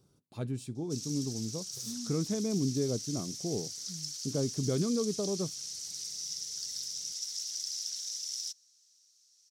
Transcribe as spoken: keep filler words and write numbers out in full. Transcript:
봐주시고 왼쪽 눈도 보면서 음. 그런 세뇌 문제 같지는 않고 그러니까 그 면역력이 떨어져